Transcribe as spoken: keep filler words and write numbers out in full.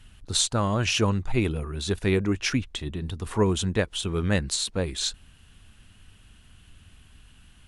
The stars shone paler, as if they had retreated into the frozen depths of immense space.